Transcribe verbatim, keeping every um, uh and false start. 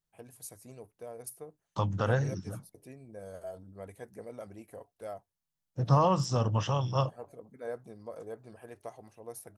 محل فساتين وبتاع يا اسطى. طب ده بيعمل يا رايق ابني ده. فساتين آه، الملكات جمال امريكا وبتاع. بتهزر ما شاء الله. وحياة ربنا يا ابني الم... يا ابني المحل بتاعهم ما شاء الله لسه